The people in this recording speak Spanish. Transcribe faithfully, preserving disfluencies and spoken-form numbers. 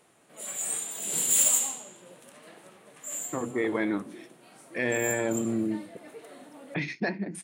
Ok, bueno. Em,